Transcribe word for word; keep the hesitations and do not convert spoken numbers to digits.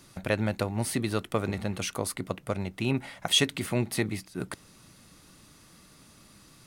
predmetov musí byť zodpovedný tento školský podporný tím a všetky funkcie by